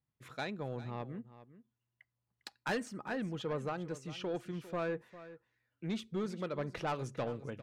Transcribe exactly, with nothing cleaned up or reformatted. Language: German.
reingehauen haben. Alles in allem muss ich aber sagen, dass die Show auf jeden Fall nicht böse gemeint, aber ein klares Downgrade